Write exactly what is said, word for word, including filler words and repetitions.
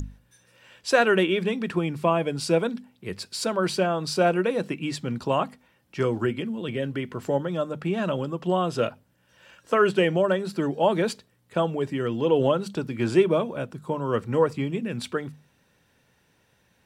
Saturday evening between five and seven, it's Summer Sound Saturday at the Eastman Clock. Joe Regan will again be performing on the piano in the plaza. Thursday mornings through August, come with your little ones to the gazebo at the corner of North Union and Springfield.